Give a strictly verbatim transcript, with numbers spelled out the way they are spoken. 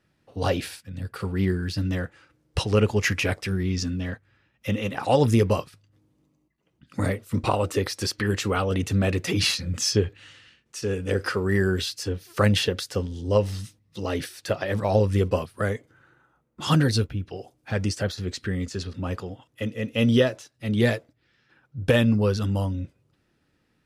life and their careers and their political trajectories and their, and, and all of the above, right? From politics to spirituality to meditation to, to their careers, to friendships, to love life, to all of the above, right? Hundreds of people had these types of experiences with Michael. And, and, and yet, and yet Ben was among